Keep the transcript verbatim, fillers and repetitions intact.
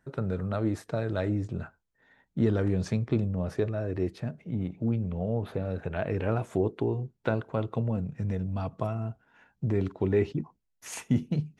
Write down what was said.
tener una vista de la isla. Y el avión se inclinó hacia la derecha y, uy, no, o sea, era, era la foto tal cual como en, en el mapa del colegio. Sí,